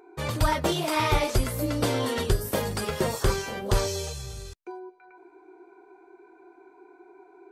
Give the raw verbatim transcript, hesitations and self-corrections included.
وبها جسمي يصبح أقوى.